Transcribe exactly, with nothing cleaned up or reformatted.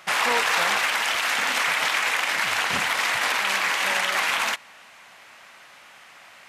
I thought so.